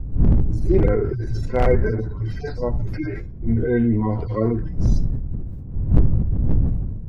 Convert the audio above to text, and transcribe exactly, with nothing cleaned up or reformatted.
Stilo is described as a confessor of faith in early martyrologies.